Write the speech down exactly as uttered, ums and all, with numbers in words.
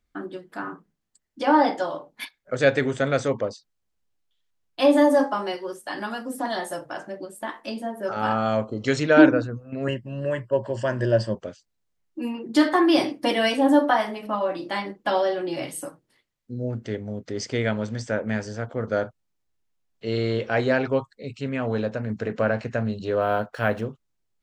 yuca. Lleva de todo. O sea, ¿te gustan las sopas? Esa sopa me gusta, no me gustan las sopas, me gusta esa sopa. Ah, ok. Yo sí, la verdad, soy muy, muy poco fan de las sopas. Mm, Yo también, pero esa sopa es mi favorita en todo el universo. Mute, mute. Es que, digamos, me está, me haces acordar. Eh, hay algo eh, que mi abuela también prepara que también lleva callo.